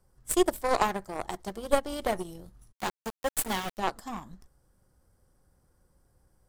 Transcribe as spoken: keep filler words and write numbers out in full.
See the full article at w w w dot cookbooks now dot com.